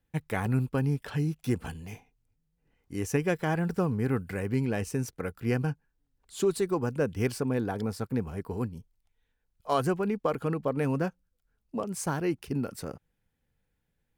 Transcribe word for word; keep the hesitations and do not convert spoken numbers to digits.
कानुन पनि खै के भन्ने। यसैका कारण त मेरो ड्राइभिङ लाइसेन्स प्रक्रियामा सोचेको भन्दा धेर समय लाग्न सक्ने भएको हो नि। अझ पनि पर्खनुपर्ने हुँदा मन साह्रै खिन्न छ।